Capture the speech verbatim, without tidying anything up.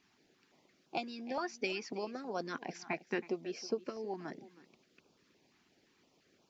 And in those days, women were not expected to be superwomen.